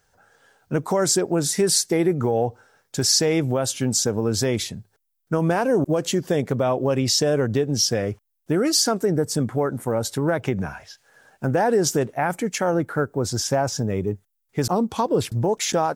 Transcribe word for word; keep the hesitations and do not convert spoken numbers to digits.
And of course, it was his stated goal to save Western civilization. No matter what you think about what he said or didn't say, there is something that's important for us to recognize. And that is that after Charlie Kirk was assassinated, his unpublished book shot